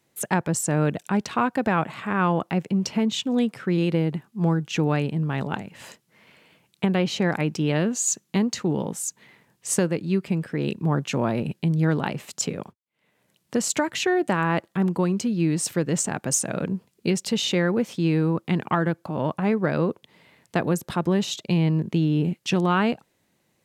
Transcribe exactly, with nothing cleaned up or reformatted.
episode, I talk about how I've intentionally created more joy in my life. And I share ideas and tools so that you can create more joy in your life too. The structure that I'm going to use for this episode is to share with you an article I wrote that was published in the July